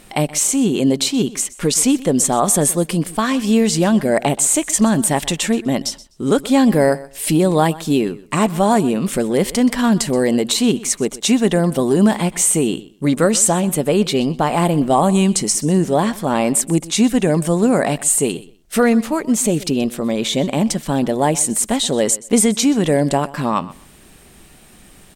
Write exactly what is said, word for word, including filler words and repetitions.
X C in the cheeks perceive themselves as looking five years younger at six months after treatment. Look younger, feel like you. Add volume for lift and contour in the cheeks with Juvederm Voluma X C. Reverse signs of aging by adding volume to smooth laugh lines with Juvederm Volure X C. For important safety information and to find a licensed specialist, visit Juvederm dot com.